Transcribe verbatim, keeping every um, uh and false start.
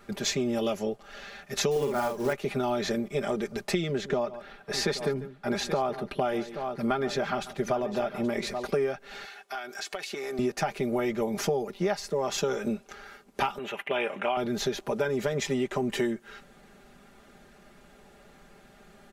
to senior level. It's all about recognizing, you know, that the team has got a system and a style to play. The manager has to develop that. He makes it clear, and especially in the attacking way going forward. Yes, there are certain patterns of play or guidances, but then eventually you come to